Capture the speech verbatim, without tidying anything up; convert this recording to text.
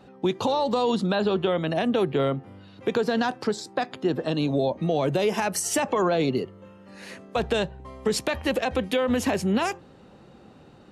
We call those mesoderm and endoderm because they're not perspective anymore. They have separated. But the perspective epidermis has not